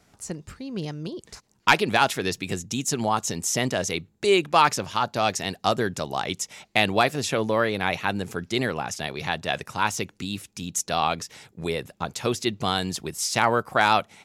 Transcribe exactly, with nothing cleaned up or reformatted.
and premium meat. I can vouch for this because Dietz and Watson sent us a big box of hot dogs and other delights. And wife of the show, Lori, and I had them for dinner last night. We had uh, the classic beef Dietz dogs with on toasted buns with sauerkraut